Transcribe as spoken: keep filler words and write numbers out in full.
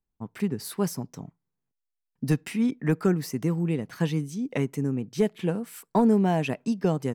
en plus de soixante ans. Depuis, le col où s'est déroulée la tragédie a été nommé Dyatlov en hommage à Igor Dyatlov,